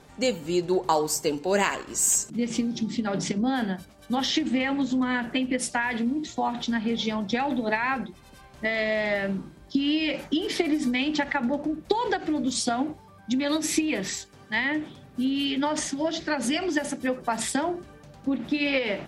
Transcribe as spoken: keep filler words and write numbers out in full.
devido aos temporais. Nesse último final de semana, nós tivemos uma tempestade muito forte na região de Eldorado, é, que infelizmente acabou com toda a produção de melancias, né? E nós hoje trazemos essa preocupação porque